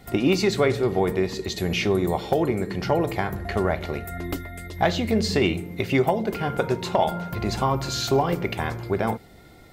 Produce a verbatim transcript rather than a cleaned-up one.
The easiest way to avoid this is to ensure you are holding the controller cap correctly. As you can see, if you hold the cap at the top, it is hard to slide the cap without